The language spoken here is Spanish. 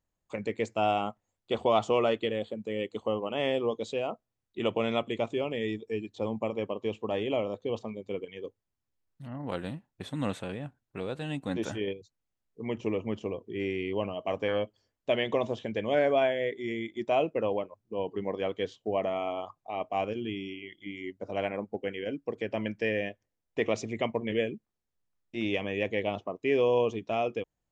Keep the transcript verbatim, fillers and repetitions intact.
gente que está que juega sola y quiere gente que juegue con él o lo que sea, y lo pone en la aplicación y he echado un par de partidos por ahí, la verdad es que es bastante entretenido. Ah, vale, eso no lo sabía, lo voy a tener en Sí, sí, cuenta. es, es muy chulo, es muy chulo. Y bueno, aparte también conoces gente nueva eh, y, y tal, pero bueno, lo primordial que es jugar a, a pádel y, y empezar a ganar un poco de nivel, porque también te, te clasifican por nivel y a medida que ganas partidos y tal, te